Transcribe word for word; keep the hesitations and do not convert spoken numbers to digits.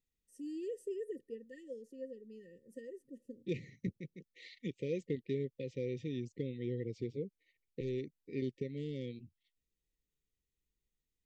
Sí, sigues despierta o sigues dormida, ¿sabes? Como, ¿Sabes con qué me pasa eso? Y es como medio gracioso. Eh, el tema